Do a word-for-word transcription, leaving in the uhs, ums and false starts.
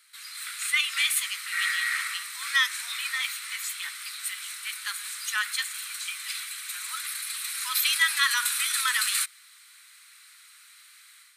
Seis meses que estoy viniendo aquí. Una comida especial. Estas muchachas y este administrador cocinan a las mil maravillas.